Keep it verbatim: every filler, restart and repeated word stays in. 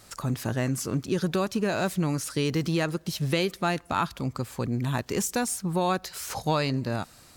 Konferenz und Ihre dortige Eröffnungsrede, die ja wirklich weltweit Beachtung gefunden hat, ist das Wort Freunde